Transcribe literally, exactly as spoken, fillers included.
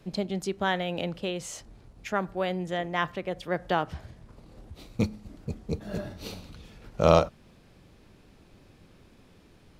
contingency planning in case Trump wins and NAFTA gets ripped up? uh,